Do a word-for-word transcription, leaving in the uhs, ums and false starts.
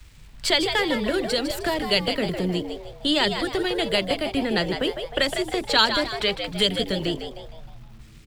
చలికాలంలో జంస్కార్ గడ్డకడుతుంది. ఈ అద్భుతమైన గడ్డకట్టిన నదిపై ప్రసిద్ధ చాదర్ ట్రెక్ జరుగుతుంది.